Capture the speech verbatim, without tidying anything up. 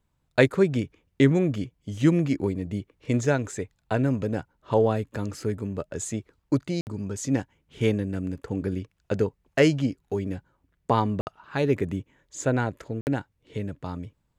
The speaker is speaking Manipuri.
ꯑꯩꯈꯣꯏꯒꯤ ꯏꯃꯨꯡꯒꯤ ꯌꯨꯝꯒꯤ ꯑꯣꯏꯅꯗꯤ ꯍꯤꯟꯖꯥꯡꯁꯦ ꯑꯅꯝꯕꯅ ꯍꯋꯥꯏ ꯀꯥꯡꯁꯣꯏꯒꯨꯝꯕ ꯑꯁꯤ ꯎꯇꯤꯒꯨꯝꯕꯁꯤꯅ ꯍꯦꯟꯅ ꯅꯝꯅ ꯊꯣꯡꯒꯜꯂꯤ ꯑꯗꯣ ꯑꯩꯒꯤ ꯑꯣꯏꯅ ꯄꯥꯝꯕ ꯍꯥꯏꯔꯒꯗꯤ ꯁꯅꯥ ꯊꯣꯡꯕꯅ ꯍꯦꯟꯅ ꯄꯥꯝꯃꯤ꯫